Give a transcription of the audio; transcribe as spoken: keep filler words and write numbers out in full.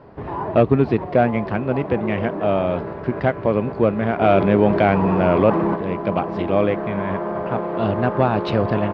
คุณดุสิตการแข่งขันตอนนี้เป็นไงฮะคึกคักพอสมควรไหมฮะในวงการรถกระบะสี่ล้อเล็กเนี่ยนะฮะครับนับว่าเชลไทยแลนด์